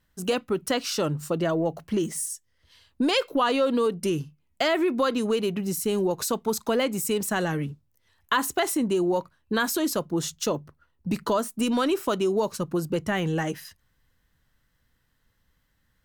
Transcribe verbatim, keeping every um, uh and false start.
get protection for their workplace. Make wayo no dey. Everybody wey dey do the same work suppose collect the same salary. As person dey work, na so e suppose chop, because the money for the work suppose better in life.